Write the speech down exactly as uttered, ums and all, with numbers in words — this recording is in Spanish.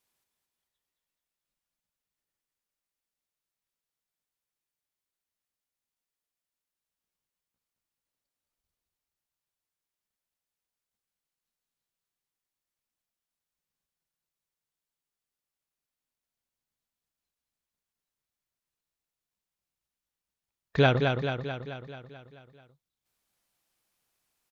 Claro, claro, claro, claro, claro, claro, claro, claro.